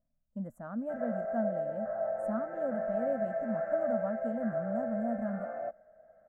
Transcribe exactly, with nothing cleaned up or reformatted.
இந்த சாமியார்கள் இருக்காங்களே, சாமியோட பெயரை வைத்து மக்களோட வாழ்க்கையில நல்லா விளையாடுறாங்க.